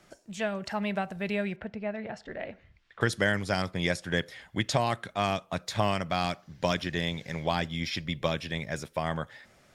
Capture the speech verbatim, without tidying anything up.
Joe, tell me about the video you put together yesterday. Chris Barron was on with me yesterday. We talk uh, a ton about budgeting and why you should be budgeting as a farmer.